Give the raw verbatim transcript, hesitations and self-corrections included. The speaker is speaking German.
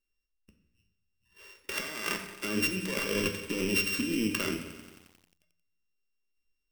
Ein Überall, der nicht fliehen kann.